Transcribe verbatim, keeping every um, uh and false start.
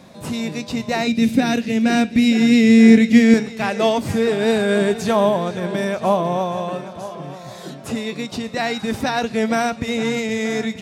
تیغی که دیدی فرق من bir gün قلاف جانم آل تیغی که دیدی فرق من bir